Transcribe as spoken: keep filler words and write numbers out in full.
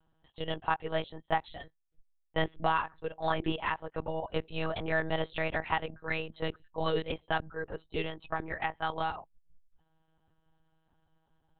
student population section. This box would only be applicable if you and your administrator had agreed to exclude a subgroup of students from your S L O.